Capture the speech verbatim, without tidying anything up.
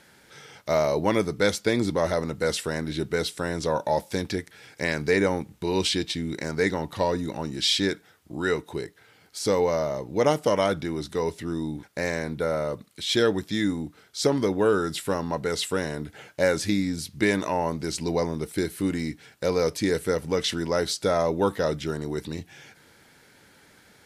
Uh, one of the best things about having a best friend is your best friends are authentic and they don't bullshit you and they gonna call you on your shit real quick. So uh, what I thought I'd do is go through and uh, share with you some of the words from my best friend as he's been on this Llewellyn the Fit Foodie L L T F F luxury lifestyle workout journey with me.